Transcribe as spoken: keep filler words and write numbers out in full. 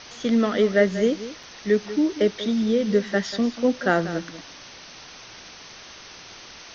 Facilement évasé, le cou est plié de façon concave.